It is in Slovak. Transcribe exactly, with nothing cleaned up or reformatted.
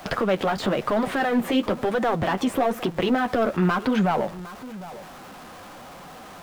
V tlačovej konferencii to povedal bratislavský primátor Matúš Valo.